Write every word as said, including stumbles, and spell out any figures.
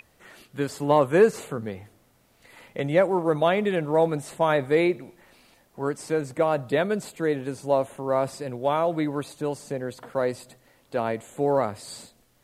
this love is for me. And yet we're reminded in Romans five eight, where it says, God demonstrated his love for us, and while we were still sinners, Christ died for us.